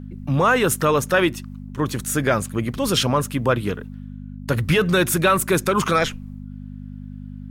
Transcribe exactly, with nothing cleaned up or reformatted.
майя стала ставить против цыганского гипноза шаманские барьеры. Так бедная цыганская старушка, наш